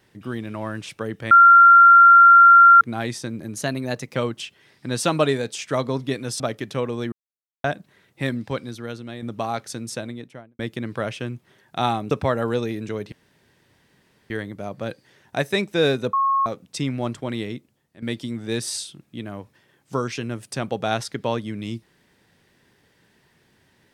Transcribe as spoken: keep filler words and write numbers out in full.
green and orange spray paint. Nice, and, and sending that to coach. And as somebody that struggled getting a, I could totally that him putting his resume in the box and sending it, trying to make an impression. Um, the part I really enjoyed hearing about. But I think the the uh, Team one twenty-eight and making this, you know, version of Temple basketball unique.